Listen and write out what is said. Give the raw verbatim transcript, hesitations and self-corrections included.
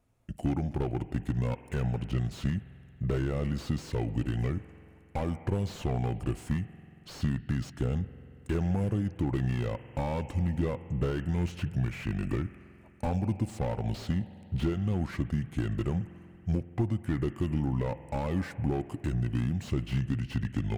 മണിക്കൂറും പ്രവർത്തിക്കുന്ന emergency, dialysis സൗകര്യങ്ങൾ, ultrasonography, C T scan, M R I തുടങ്ങിയ ആധുനിക ഡയഗ്നോസ്റ്റിക് മെഷീനുകൾ, അമൃത് ഫാർമസി, ജൻ ഔഷധി കേന്ദ്രം, മുപ്പത് കിടക്കകളുള്ള ആയുഷ് ബ്ലോക്ക് എന്നിവയും സജ്ജീകരിച്ചിരിക്കുന്നു.